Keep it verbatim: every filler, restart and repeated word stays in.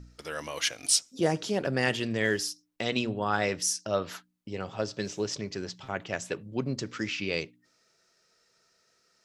their emotions. Yeah, I can't imagine there's any wives of, you know, husbands listening to this podcast that wouldn't appreciate